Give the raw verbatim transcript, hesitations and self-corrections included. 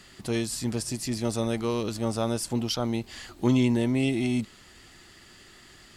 To jest z inwestycji związanego, związane z funduszami unijnymi i